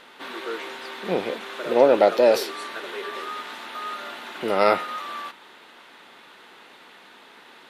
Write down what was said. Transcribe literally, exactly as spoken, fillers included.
new versions. Mm-hmm. Been wondering about this. Nah.